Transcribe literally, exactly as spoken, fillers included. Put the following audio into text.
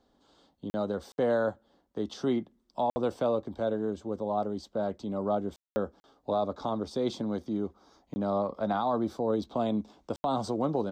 You know, they're fair. They treat all their fellow competitors with a lot of respect. You know, Roger Federer will have a conversation with you, you know, an hour before he's playing the finals of Wimbledon.